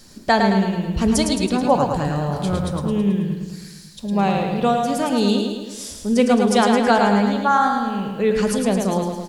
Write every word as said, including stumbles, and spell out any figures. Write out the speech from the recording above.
있다는 반증이기도 한 것 같아요. 그렇죠. 음, 정말 이런 세상이 언젠가 오지 않을까라는 희망을 가지면서